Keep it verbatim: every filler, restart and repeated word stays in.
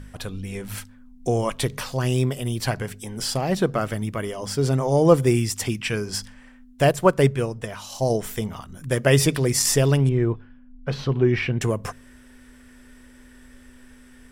to live or to claim any type of insight above anybody else's. And all of these teachers, that's what they build their whole thing on. They're basically selling you a solution to a problem.